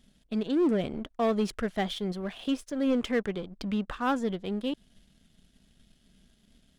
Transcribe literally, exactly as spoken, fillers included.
In England, all these professions were hastily interpreted to be positive engagement.